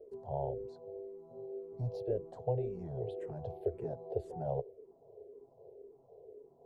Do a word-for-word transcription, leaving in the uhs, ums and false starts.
palms. He'd spent twenty years trying to forget the smell